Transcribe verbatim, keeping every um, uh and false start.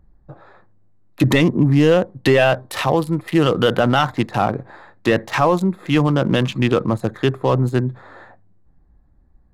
gedenken wir der eintausendvierhundert oder danach die Tage, der eintausendvierhundert Menschen, die dort massakriert worden sind,